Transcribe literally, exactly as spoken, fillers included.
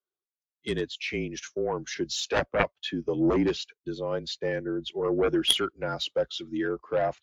in its changed form should step up to the latest design standards, or whether certain aspects of the aircraft